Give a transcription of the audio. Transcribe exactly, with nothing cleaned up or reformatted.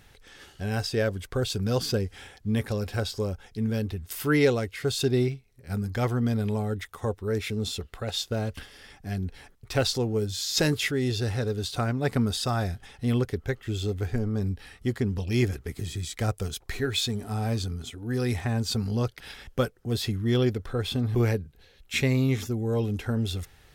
And ask the average person, they'll say Nikola Tesla invented free electricity and the government and large corporations suppressed that. And Tesla was centuries ahead of his time, like a messiah. And you look at pictures of him and you can believe it because he's got those piercing eyes and this really handsome look. But was he really the person who had changed the world in terms of